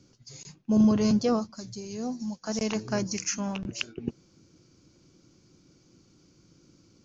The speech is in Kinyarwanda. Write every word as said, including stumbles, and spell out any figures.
mu Murenge wa Kageyo mu Karere ka Gicumbi